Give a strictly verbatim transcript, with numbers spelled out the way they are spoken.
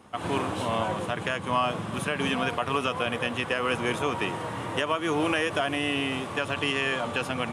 नागपूर सारख्या किंवा दुसऱ्या डिव्हिजनमध्ये पाठवलं जातं आणि त्यांची त्यावेळेस गैरसोय होते. या बाबी होऊ नयेत आणि त्यासाठी हे आमच्या संघटने